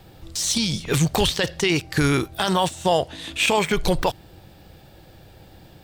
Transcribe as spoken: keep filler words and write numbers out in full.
Si vous constatez qu'un enfant change de comportement,